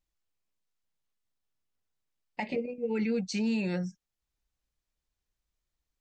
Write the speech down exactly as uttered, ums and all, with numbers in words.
Aquele olhudinho.